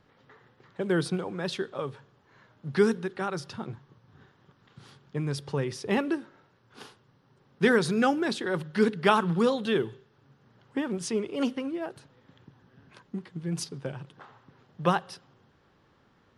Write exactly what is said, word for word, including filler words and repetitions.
And there's no measure of good that God has done in this place. And there is no measure of good God will do. We haven't seen anything yet. I'm convinced of that. But